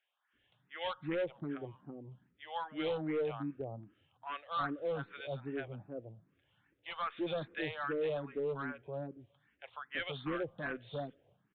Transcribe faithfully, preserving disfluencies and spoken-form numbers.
Your kingdom, your kingdom come. come. Your will, your will be, done. be done. On earth, on earth as it is, as it is in heaven. Give us Give this us day, this our, day daily our daily bread, bread and forgive us our debts,